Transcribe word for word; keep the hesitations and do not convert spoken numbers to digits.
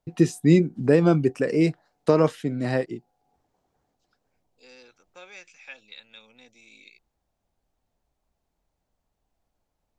ست سنين دايما بتلاقيه طرف في النهائي. آه، طبيعة الحال، لأنه نادي